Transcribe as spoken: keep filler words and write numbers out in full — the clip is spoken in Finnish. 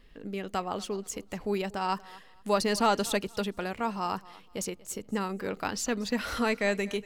millä tavalla sulta sitten huijataan vuosien saatossakin tosi paljon rahaa, ja sitten sit ne on kyllä myös semmoisia aika jotenkin